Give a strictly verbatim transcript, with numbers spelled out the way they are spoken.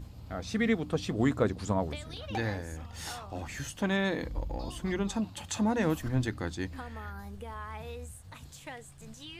십일 위부터 십오 위까지 구성하고 있습니다. 네, 어, 휴스턴의 어, 승률은 참 처참하네요. 지금 현재까지.